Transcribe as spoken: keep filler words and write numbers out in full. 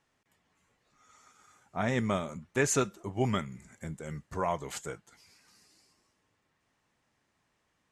I am a desert woman and am proud of that.